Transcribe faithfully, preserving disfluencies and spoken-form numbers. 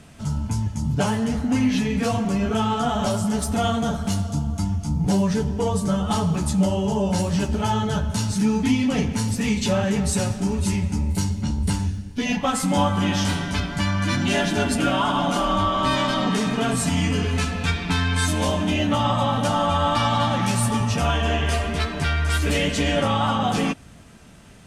Дальних мы живем и в разных странах. Может поздно, а быть может рано. С любимой встречаемся в пути. Ты посмотришь нежным взглядом и красивых слов не надо. И случайной встречи рады.